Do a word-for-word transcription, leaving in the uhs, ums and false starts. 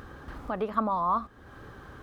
สวัสดีค่ะหมอ